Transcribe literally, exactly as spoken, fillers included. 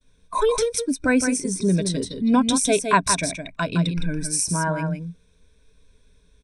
Acquaintance with braces is limited, not to say abstract, I interposed, smiling.